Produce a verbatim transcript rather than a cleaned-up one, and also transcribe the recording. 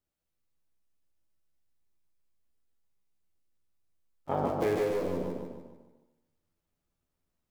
Ah, pero